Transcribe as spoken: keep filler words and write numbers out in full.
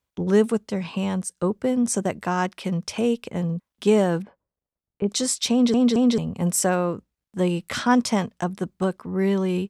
live with their hands open so that God can take and give, it just changes, changes, changing. And so the content of the book really